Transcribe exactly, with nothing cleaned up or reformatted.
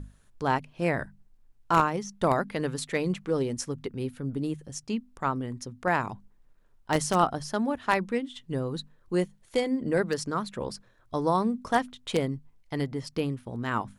Black hair. Eyes, dark and of a strange brilliance, looked at me from beneath a steep prominence of brow. I saw a somewhat high-bridged nose with thin, nervous nostrils, a long cleft chin, and a disdainful mouth.